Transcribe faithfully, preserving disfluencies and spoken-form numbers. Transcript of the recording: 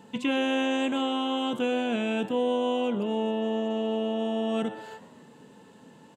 llena de dolor.